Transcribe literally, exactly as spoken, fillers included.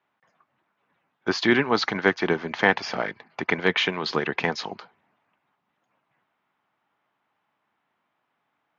The student was convicted of infanticide; the conviction was later cancelled.